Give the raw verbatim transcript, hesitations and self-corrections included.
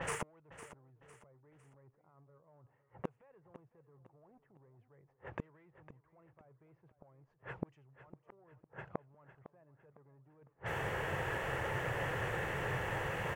for the Federal Reserve by raising rates on their own. The Fed has only said they're going to raise rates. They raised them twenty-five basis points, which is one-fourth of one percent, and said they're going to do it